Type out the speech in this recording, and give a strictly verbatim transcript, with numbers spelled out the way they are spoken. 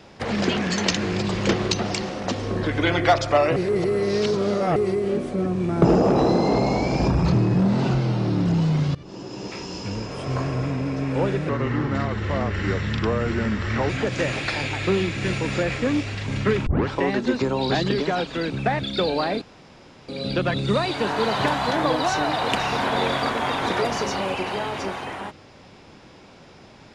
Kick it in the guts, Barry. All you've got to do now is pass the Australian culture test. Three simple questions, three stanzas, did you get all this and you together? Go through that doorway to the greatest little country in the world. The dress is handed yards of